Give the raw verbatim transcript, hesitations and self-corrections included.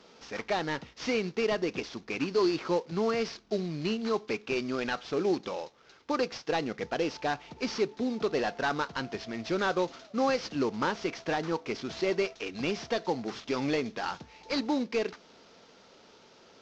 cercana, se entera de que su querido hijo no es un niño pequeño en absoluto. Por extraño que parezca, ese punto de la trama antes mencionado no es lo más extraño que sucede en esta combustión lenta. El búnker